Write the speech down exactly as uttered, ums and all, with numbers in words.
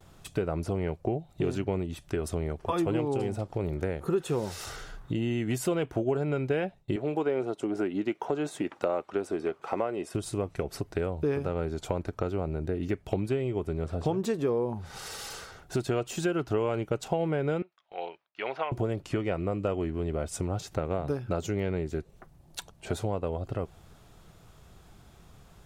이십 대 남성이었고 네. 여직원은 이십 대 여성이었고 아이고. 전형적인 사건인데 그렇죠. 이 윗선에 보고를 했는데 이 홍보대행사 쪽에서 일이 커질 수 있다. 그래서 이제 가만히 있을 수밖에 없었대요. 네. 그러다가 이제 저한테까지 왔는데 이게 범죄 행위거든요, 사실. 범죄죠. 그래서 제가 취재를 들어가니까 처음에는 어, 영상을 보낸 기억이 안 난다고 이분이 말씀을 하시다가 네. 나중에는 이제 죄송하다고 하더라고요.